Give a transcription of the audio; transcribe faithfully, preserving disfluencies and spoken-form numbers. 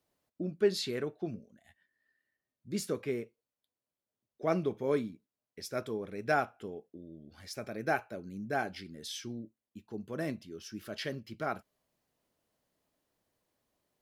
un pensiero comune, visto che quando poi è stato redatto, è stata redatta un'indagine sui componenti o sui facenti parte